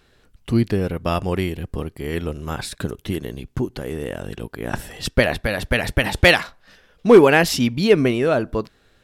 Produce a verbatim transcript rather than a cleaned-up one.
Twitter va a morir porque Elon Musk no tiene ni puta idea de lo que hace. Espera, espera, espera, espera, espera. Muy buenas y bienvenido al podcast.